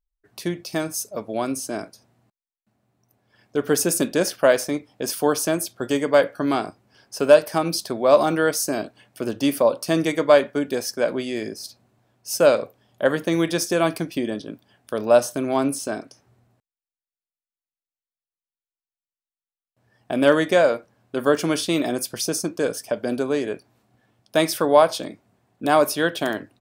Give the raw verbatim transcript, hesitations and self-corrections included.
two-tenths of one cent. The persistent disk pricing is four cents per gigabyte per month, so that comes to well under a cent for the default ten gigabyte boot disk that we used. So, everything we just did on Compute Engine for less than one cent. And there we go. The virtual machine and its persistent disk have been deleted. Thanks for watching. Now it's your turn.